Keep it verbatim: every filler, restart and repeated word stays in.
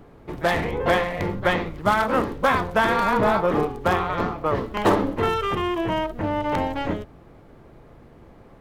Bang, bang, bang, bang, bang, bang, bang, bang.